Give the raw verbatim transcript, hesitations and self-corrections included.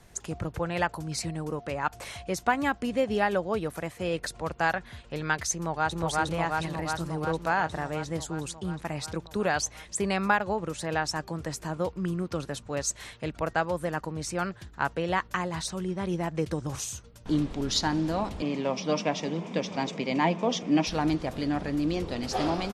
que propone la Comisión Europea. España pide diálogo y ofrece exportar el máximo gas posible hacia el resto de Europa a través de sus infraestructuras. Sin embargo, Bruselas ha contestado minutos después. El portavoz de la Comisión apela a la solidaridad de todos. Impulsando eh, los dos gasoductos transpirenaicos, no solamente a pleno rendimiento en este momento,